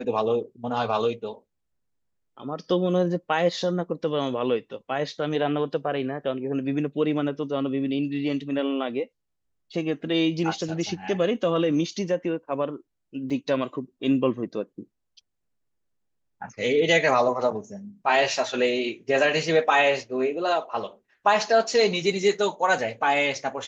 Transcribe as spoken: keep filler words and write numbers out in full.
হয়তো ভালো মনে হয়, ভালোই তো। আমার তো মনে হয় যে পায়েস রান্না করতে পারবো আমার ভালোই। তো পায়েসটা আমি রান্না করতে পারি না, কারণ কি এখানে বিভিন্ন পরিমাণে তো জানো, বিভিন্ন ইনগ্রিডিয়েন্ট মিলানো লাগে। সেক্ষেত্রে এই জিনিসটা আচ্ছা যদি আচ্ছা, শিখতে হ্যাঁ। পারি তাহলে মিষ্টি জাতীয় খাবার দিকটা আমার খুব ইনভলভ হইতো আর কি। আচ্ছা, এ- এটা একটা ভালো কথা বলছেন। পায়েস আসলে ডেজার্ট হিসেবে পায়েস, দই এগুলা ভালো। পায়েসটা হচ্ছে নিজে নিজে তো করা যায়, পায়েস তারপর